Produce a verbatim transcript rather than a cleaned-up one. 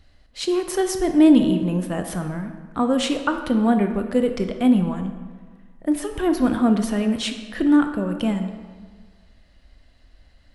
She had so spent many evenings that summer, although she often wondered what good it did anyone, and sometimes went home deciding that she could not go again.